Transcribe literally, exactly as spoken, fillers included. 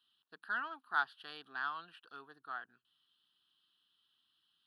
The Colonel and Crossjay lounged over the garden.